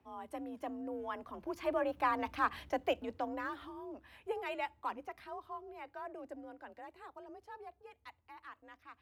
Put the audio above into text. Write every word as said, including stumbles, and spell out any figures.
จะมีจำนวนของผู้ใช้บริการนะคะจะติดอยู่ตรงหน้าห้องยังไงเนี่ยก่อนที่จะเข้าห้องเนี่ยก็ดูจำนวนก่อนก็ได้ถ้าหากว่าเราไม่ชอบยัดเยียดอัดแออัดนะคะ